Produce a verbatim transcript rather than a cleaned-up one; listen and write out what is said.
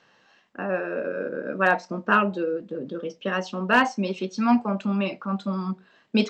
Euh, voilà, parce qu'on parle de, de, de respiration basse, mais effectivement, quand on, met, quand on maîtrise